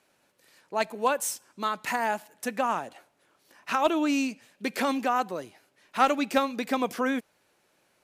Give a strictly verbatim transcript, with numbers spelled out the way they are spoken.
Like, what's my path to God? How do we become godly? How do we come, become approved?